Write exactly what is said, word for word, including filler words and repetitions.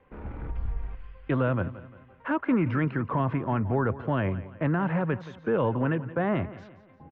eleven. How can you drink your coffee on board a plane and not have it spilled when it banks?